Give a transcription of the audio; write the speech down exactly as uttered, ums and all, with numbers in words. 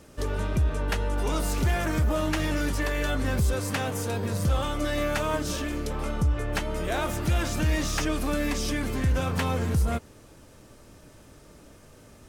Скверы полны людей, а мне все снятся бездонные очи. Я в каждой ищу твои черты до боли знакомы.